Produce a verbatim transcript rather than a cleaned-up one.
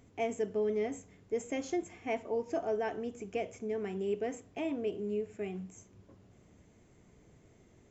As a bonus, the sessions have also allowed me to get to know my neighbours and make new friends